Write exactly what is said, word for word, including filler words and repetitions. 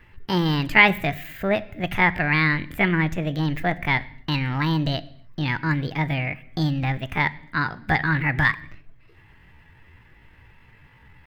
and tries to flip the cup around, similar to the game Flip Cup, and land it, you know, on the other end of the cup, uh, but on her butt.